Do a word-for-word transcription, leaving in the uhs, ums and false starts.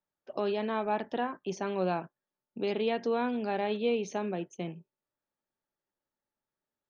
Oihana Bartra izango da, Berriatuan garaile izan baitzen.